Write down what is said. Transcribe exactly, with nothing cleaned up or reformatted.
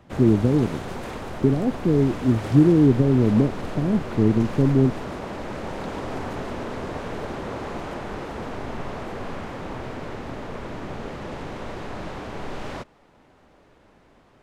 available. It also is generally available much faster than someone.